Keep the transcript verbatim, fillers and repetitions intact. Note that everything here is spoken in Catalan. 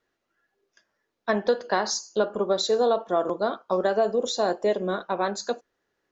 En tot cas, l'aprovació de la pròrroga haurà de dur-se a terme abans que finalitzi